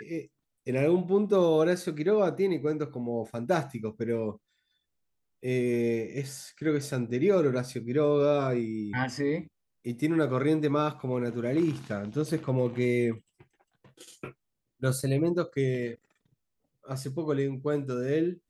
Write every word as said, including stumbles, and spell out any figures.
Eh, en algún punto Horacio Quiroga tiene cuentos como fantásticos, pero eh, es, creo que es anterior Horacio Quiroga y, Ah, sí. y tiene una corriente más como naturalista. Entonces como que los elementos que hace poco leí un cuento de él